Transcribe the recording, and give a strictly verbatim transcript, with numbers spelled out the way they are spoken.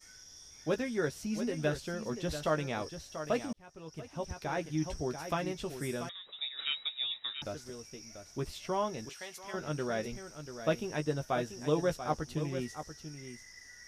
Whether you're a seasoned Whether investor a seasoned or just investor starting out, just starting Viking out, Capital can Viking help Capital guide can you help towards guide financial you freedom. Real estate investing. With strong and With transparent, strong underwriting, transparent underwriting, Viking identifies low-risk opportunities, low opportunities